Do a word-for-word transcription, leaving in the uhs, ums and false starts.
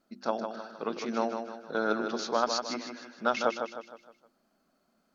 i tą rodziną Lutosławskich. Nasza